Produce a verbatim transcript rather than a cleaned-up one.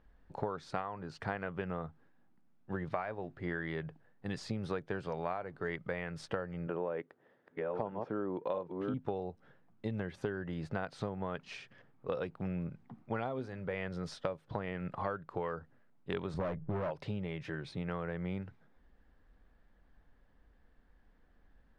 Of course, sound is kind of in a revival period, and it seems like there's a lot of great bands starting to like come up through of people in their thirties, not so much like when when I was in bands and stuff playing hardcore, it was like we're all teenagers, you know what I mean?